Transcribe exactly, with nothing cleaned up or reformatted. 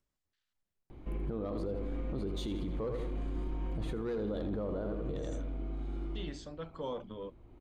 Oh, that was a that was a cheeky push. I should have really let him go there, but yeah. Sì, sono d'accordo.